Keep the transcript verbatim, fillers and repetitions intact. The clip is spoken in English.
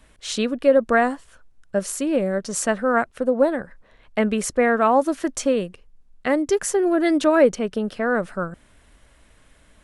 She would get a breath of sea air to set her up for the winter and be spared all the fatigue, and Dixon would enjoy taking care of her.